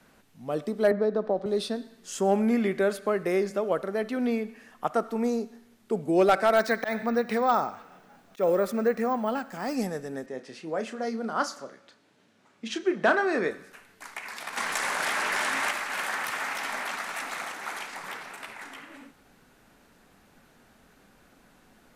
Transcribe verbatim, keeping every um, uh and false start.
multiplied by the population, so many liters per day is the water that you need. आता तुम्ही तो गोलाकाराच्या टँकमध्ये ठेवा, चौरसमध्ये ठेवा, मला काय घेणं देणं त्याच्याशी? Why should I even ask for it? It should be done away with.